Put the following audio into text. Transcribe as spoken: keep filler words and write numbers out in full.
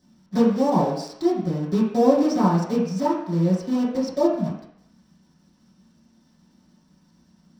The wall stood there before his eyes exactly as he had bespoken it.